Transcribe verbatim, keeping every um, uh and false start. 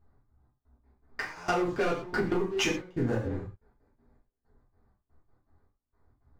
Cara, o cara criou o Chuck, velho.